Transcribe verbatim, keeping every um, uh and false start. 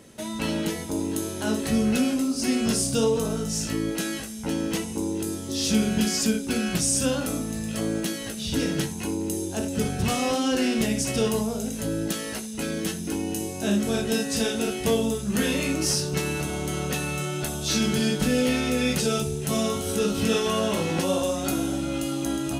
I'm cruising the stores, should be sipping the sun. Yeah, at the party next door. And when the telephone rings, should be picked up off the floor.